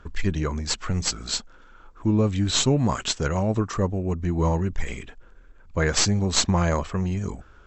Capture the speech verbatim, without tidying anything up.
Have pity on these princes, who love you so much that all their trouble would be well repaid by a single smile from you.